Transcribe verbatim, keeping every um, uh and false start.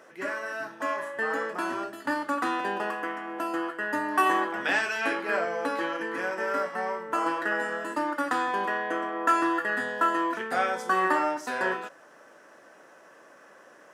Get her off my mind. I met a girl, couldn't get her off my mind. She passed me by, said